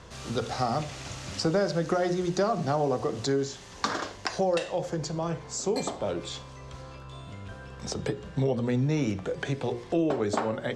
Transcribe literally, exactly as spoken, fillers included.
the pan. So there's my gravy done. Now all I've got to do is pour it off into my sauce boat. It's a bit more than we need, but people always want extra.